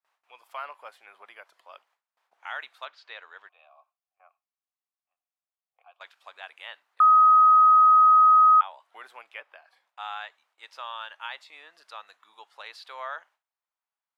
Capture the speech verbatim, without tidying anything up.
Well, the final question is, what do you got to plug? I already plugged Stay Out of Riverdale. Yeah. I'd like to plug that again. Owl. Where does one get that? Uh, it's on iTunes. It's on the Google Play Store.